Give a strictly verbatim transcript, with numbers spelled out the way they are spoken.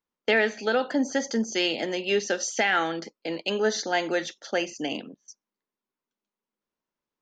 There is little consistency in the use of "sound" in English-language place names.